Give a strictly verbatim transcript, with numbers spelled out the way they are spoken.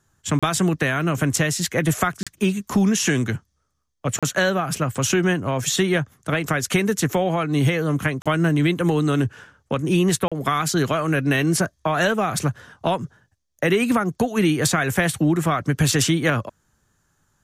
som var så moderne og fantastisk, at det faktisk ikke kunne synke. Og trods advarsler fra sømænd og officerer, der rent faktisk kendte til forholdene i havet omkring Grønland i vintermånederne, hvor den ene storm rasede i røven af den anden, og advarsler om, at det ikke var en god idé at sejle fast rutefart med passagerer